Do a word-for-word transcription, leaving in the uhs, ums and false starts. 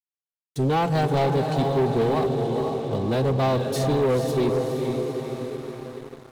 Do not have all the people go up, but let about two or three